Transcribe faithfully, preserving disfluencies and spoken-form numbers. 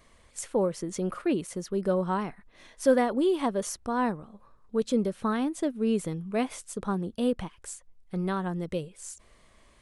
These forces increase as we go higher, so that we have a spiral which in defiance of reason rests upon the apex and not on the base.